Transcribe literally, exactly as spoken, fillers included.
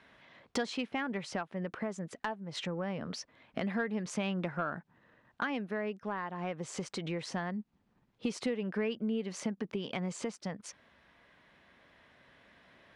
till she found herself in the presence of Mister Williams, and heard him saying to her, "I am very glad I have assisted your son. He stood in great need of sympathy and assistance."